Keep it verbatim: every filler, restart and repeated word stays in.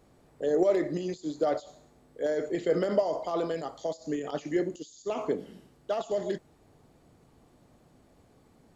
Uh, what it means is that uh, if a member of parliament accosts me, I should be able to slap him. That's what